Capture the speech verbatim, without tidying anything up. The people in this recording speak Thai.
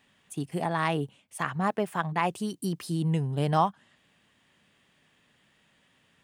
ฉี่คืออะไรสามารถไปฟังได้ที่ อี พี หนึ่งเลยเนาะ